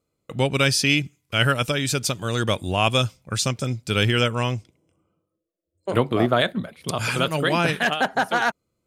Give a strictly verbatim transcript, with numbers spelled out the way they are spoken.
What would I see? I heard. I thought you said something earlier about lava or something. Did I hear that wrong? I don't believe I ever mentioned lava. I don't know great. why. uh, so